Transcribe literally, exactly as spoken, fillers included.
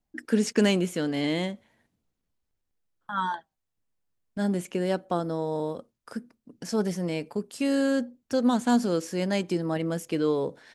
苦しくないんですよね。はい。なんですけど、やっぱあの、く、そうですね、呼吸と、まあ、酸素を吸えないっていうのもありますけど、